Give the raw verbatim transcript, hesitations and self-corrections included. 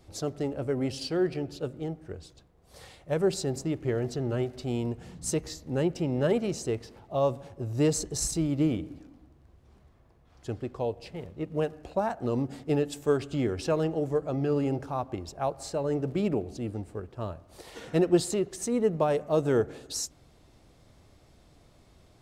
something of a resurgence of interest ever since the appearance in nineteen ninety-six of this C D, simply called Chant. It went platinum in its first year, selling over a million copies, outselling the Beatles even for a time. And it was succeeded by other